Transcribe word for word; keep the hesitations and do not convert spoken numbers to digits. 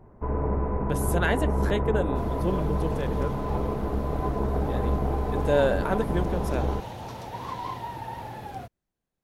بس انا عايزك تتخيل كده المنظور من منظور تاني، فاهم؟ يعني انت عندك اليوم كام ساعه؟